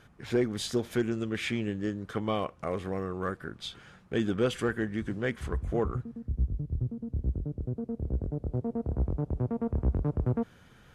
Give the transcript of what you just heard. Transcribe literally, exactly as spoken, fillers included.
If they would still fit in the machine and didn't come out, I was running records. Made the best record you could make for a quarter.